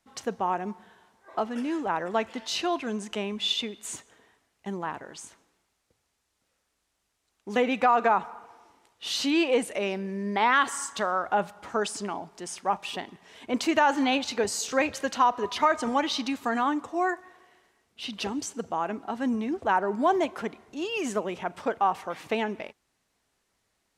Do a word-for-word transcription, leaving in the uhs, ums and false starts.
to the bottom of a new ladder, like the children's game Chutes and Ladders. Lady Gaga, she is a master of personal disruption. In two thousand eight, she goes straight to the top of the charts, and what does she do for an encore? She jumps to the bottom of a new ladder, one that could easily have put off her fan base.